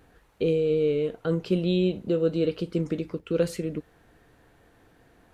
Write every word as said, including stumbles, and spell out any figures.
e anche lì devo dire che i tempi di cottura si riducono.